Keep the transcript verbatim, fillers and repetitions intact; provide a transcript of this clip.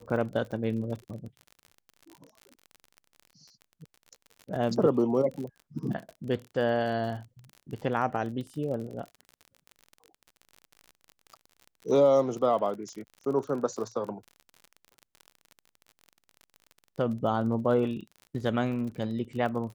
بفكر ابدا تمرين ملاكمه برضه. آه، بت... جرب الملاكمة. آه، بت... آه، بتلعب على البي سي ولا لا؟ يا مش بلعب على البي سي، فين وفين بس بستخدمه. طب على الموبايل زمان كان ليك لعبه